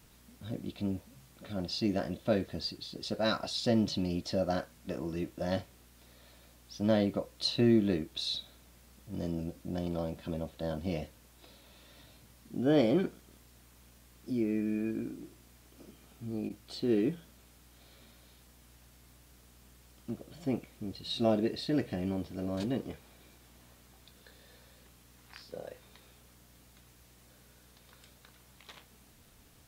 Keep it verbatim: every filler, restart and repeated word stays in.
I hope you can kind of see that in focus. It's, it's about a centimetre, that little loop there. So now you've got two loops, and then the main line coming off down here. Then you need to, you've got to think, you need to slide a bit of silicone onto the line, don't you? So